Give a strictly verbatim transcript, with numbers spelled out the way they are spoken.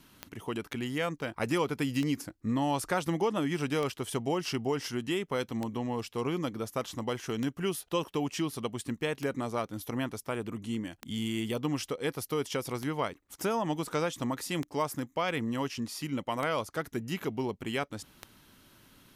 приходят клиенты, а делают это единицы. Но с каждым годом вижу дело, что все больше и больше людей, поэтому думаю, что рынок достаточно большой. Ну и плюс тот, кто учился, допустим, пять лет назад, инструменты стали другими. И я думаю, что это стоит сейчас развивать. В целом могу сказать, что Максим классный парень, мне очень сильно понравилось, как-то дико было приятно.